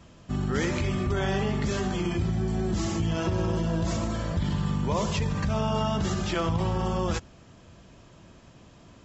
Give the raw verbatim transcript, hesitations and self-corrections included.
Breaking bread and communion, won't you come and join?